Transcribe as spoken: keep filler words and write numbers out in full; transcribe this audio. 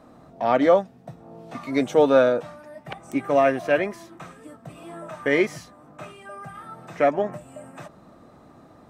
audio. You can control the equalizer settings, bass, treble,